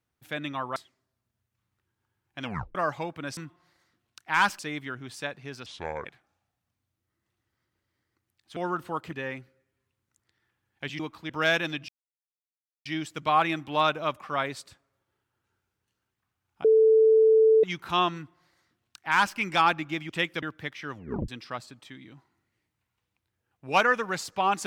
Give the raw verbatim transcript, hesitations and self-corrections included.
defending our rights. And then we put our hope in a ask Savior who set his aside. So forward for today, as you will clear bread and the juice, the body and blood of Christ, you come asking God to give you, take the bigger picture of what is entrusted to you. What are the responsibilities